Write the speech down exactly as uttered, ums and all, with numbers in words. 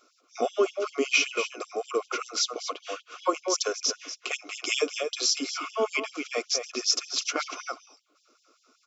More information on the mode of transport, for instance, can be gathered to see how it affects the distance traveled.